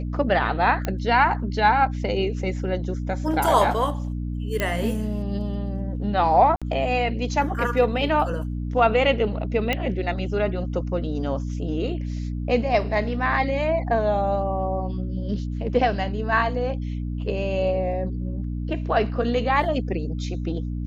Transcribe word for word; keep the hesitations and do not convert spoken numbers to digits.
Ecco, brava, già, già sei, sei sulla giusta Un strada. topo, ti direi. Mm, no, eh, diciamo che Ah, più o più meno piccolo. può avere de- più o meno è di una misura di un topolino, sì, ed è un animale, ehm, ed è un animale che, che puoi collegare ai principi.